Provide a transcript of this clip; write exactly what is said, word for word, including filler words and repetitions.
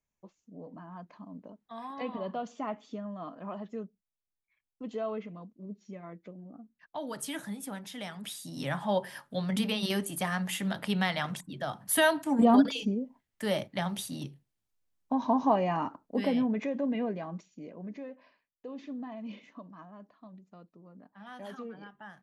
服麻辣烫的，但可能哦到夏天了，然后他就不知道为什么无疾而终了。哦，我其实很喜欢吃凉皮，然后我们这边也有几家是卖可以卖凉皮的，虽然不如国内，凉皮，对，凉皮，哦，好好呀，我感觉我对，们这儿都没有凉皮，我们这儿都是卖那种麻辣烫比较多的，麻辣烫、然后就是也麻辣拌。